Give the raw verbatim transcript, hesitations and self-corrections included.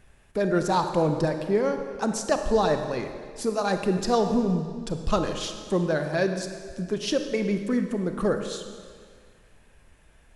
Fender's aft on deck here, and step lively, so that I can tell whom to punish from their heads, that the ship may be freed from the curse.